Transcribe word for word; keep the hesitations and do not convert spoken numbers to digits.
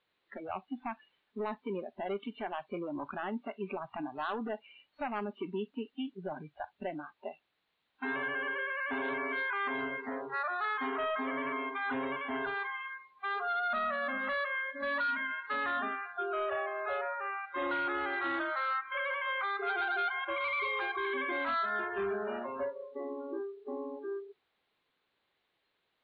i Josifa, Vlastimira Peričića, Vasilija Mokranjca i Zlatana Laude. Sa vama će biti i Zorica Premate.